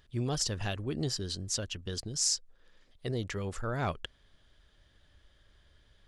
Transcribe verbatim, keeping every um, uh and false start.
You must have had witnesses in such a business." And they drove her out.